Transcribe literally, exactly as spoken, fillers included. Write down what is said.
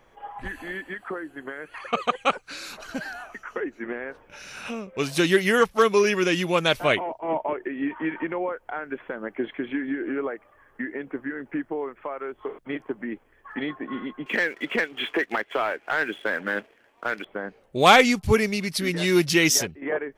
You, you, you're crazy, man. You're crazy, man. Well, so you're you're a firm believer that you won that fight. Oh, oh, oh you, you know what? I understand, man, because because you you you're like you're interviewing people and fighters, so you need to be you need to you, you can't you can't just take my side. I understand, man. I understand. Why are you putting me between you, you and Jason? You got to